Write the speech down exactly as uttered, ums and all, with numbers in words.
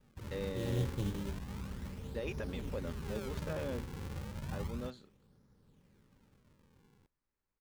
Eh, de ahí también, bueno, me gusta algunos